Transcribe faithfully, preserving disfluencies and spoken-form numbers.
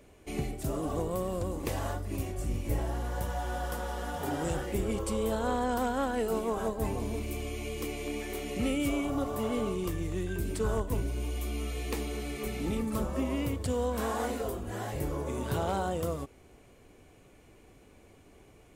oh, uyapitia yo ni mapito ni mapito hayo nayo hayo